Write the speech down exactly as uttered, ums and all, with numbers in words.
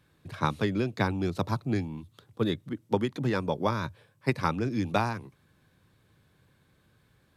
ถามไปเรื่องการเมืองสักพักหนึ่งพลเอกประวิตรก็พยายามบอกว่าให้ถามเรื่องอื่นบ้าง